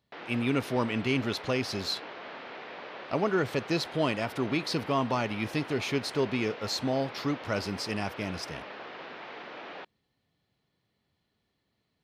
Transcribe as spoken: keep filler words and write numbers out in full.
in uniform in dangerous places. I wonder if at this point, after weeks have gone by, do you think there should still be a, a small troop presence in Afghanistan?